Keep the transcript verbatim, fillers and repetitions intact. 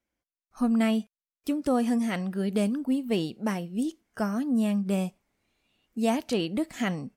Hôm nay, chúng tôi hân hạnh gửi đến quý vị bài viết có nhan đề Giá trị đức hạnh